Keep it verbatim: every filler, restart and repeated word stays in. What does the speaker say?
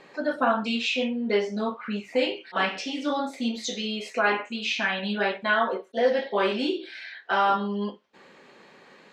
For the foundation, there's no creasing. My T-zone seems to be slightly shiny right now. It's a little bit oily. Um,